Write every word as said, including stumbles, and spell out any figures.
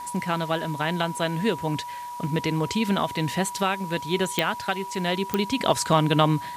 Karneval im Rheinland seinen Höhepunkt. Und mit den Motiven auf den Festwagen wird jedes Jahr traditionell die Politik aufs Korn genommen.